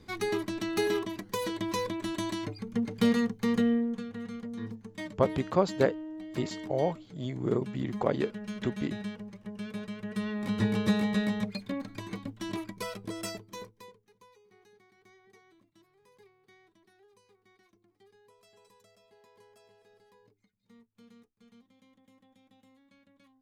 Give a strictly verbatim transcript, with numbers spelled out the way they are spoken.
But because that is all he will be required to pay.